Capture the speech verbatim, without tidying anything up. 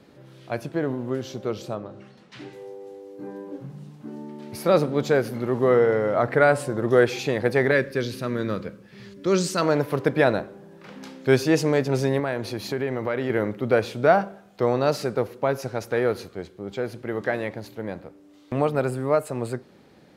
А теперь выше то же самое. Сразу получается другой окрас и другое ощущение, хотя играют те же самые ноты. То же самое на фортепиано. То есть если мы этим занимаемся, все время варьируем туда-сюда, то у нас это в пальцах остается. То есть получается привыкание к инструменту. Можно развиваться музыкально.